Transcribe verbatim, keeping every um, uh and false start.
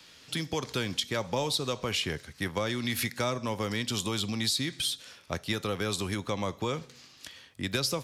muito importante, que é a Balsa da Pacheca, que vai unificar novamente os dois municípios, aqui através do rio Camaquã, e desta